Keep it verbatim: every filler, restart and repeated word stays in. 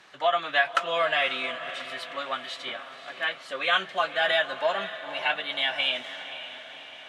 the bottom of our chlorinator unit, which is this blue one just here. Okay, so we unplug that out of the bottom and we have it in our hand.